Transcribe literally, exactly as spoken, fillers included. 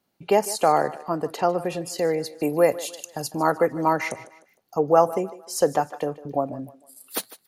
She guest-starred on the television series "Bewitched" as Margaret Marshall, a wealthy, seductive woman.